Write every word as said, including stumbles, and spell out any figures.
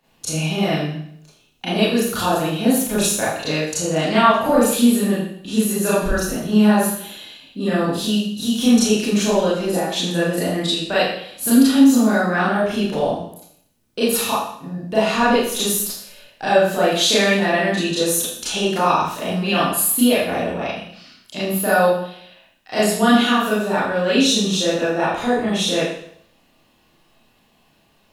to him. And it was causing his perspective to then. Now, of course, he's in a, he's his own person. He has, you know, he, he can take control of his actions, of his energy. But sometimes when we're around our people, it's hot, the habits just of like sharing that energy just take off and we don't see it right away. And so as one half of that relationship, of that partnership,